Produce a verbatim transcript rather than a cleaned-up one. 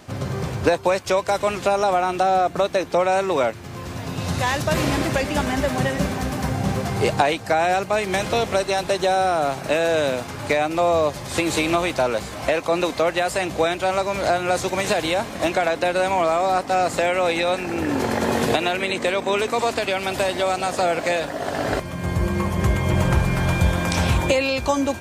Después choca contra la baranda protectora del lugar. Cae al pavimento y prácticamente muere. Ahí cae al pavimento y prácticamente ya eh, quedando sin signos vitales. El conductor ya se encuentra en la, en la subcomisaría en carácter demorado hasta ser oído en, en el Ministerio Público. Posteriormente ellos van a saber que... El conductor